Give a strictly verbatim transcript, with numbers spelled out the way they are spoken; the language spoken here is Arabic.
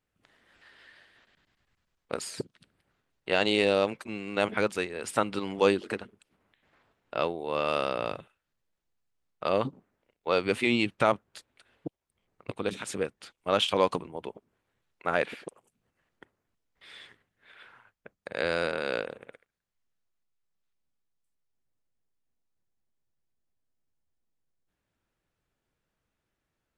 بس يعني آه، ممكن نعمل حاجات زي ستاند الموبايل كده، او اه, آه. ويبقى في بتاع كلية حاسبات ملهاش علاقة بالموضوع، انا عارف. آه.